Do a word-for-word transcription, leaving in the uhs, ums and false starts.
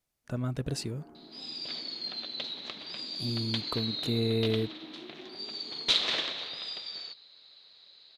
está más depresivo. Y con que